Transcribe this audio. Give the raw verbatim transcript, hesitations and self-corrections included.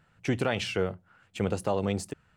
чуть раньше, чем это стало мейнстримом.